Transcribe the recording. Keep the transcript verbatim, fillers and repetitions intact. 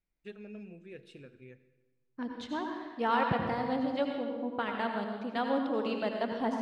मुझे तो मतलब मूवी अच्छी लग रही है। अच्छा। यार पता है वैसे जो कुंग फू पांडा वन थी ना वो थोड़ी मतलब हंस